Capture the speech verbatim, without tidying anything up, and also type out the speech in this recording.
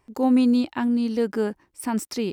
गमिनि आंनि लोगो सानस्त्रि।